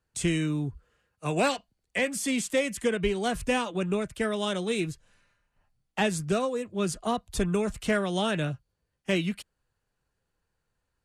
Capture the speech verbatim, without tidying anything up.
to, uh, well, N C State's going to be left out when North Carolina leaves, as though it was up to North Carolina. Hey, you